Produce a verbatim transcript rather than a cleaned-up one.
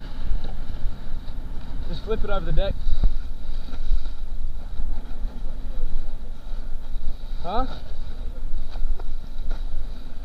Just flip it over the deck. Huh?